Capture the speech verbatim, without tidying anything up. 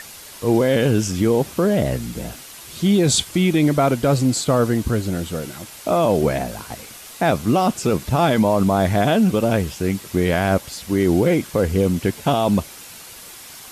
Where's your friend? He is feeding about a dozen starving prisoners right now. Oh, well, I have lots of time on my hands, but I think perhaps we wait for him to come.